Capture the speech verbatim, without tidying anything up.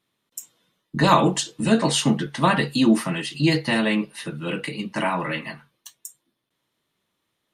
Goud wurdt al sûnt de twadde iuw fan ús iertelling ferwurke yn trouringen.